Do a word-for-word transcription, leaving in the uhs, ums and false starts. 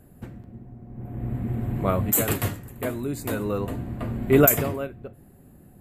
Wow, he got to, got to loosen it a little. Eli, don't let it... Don't,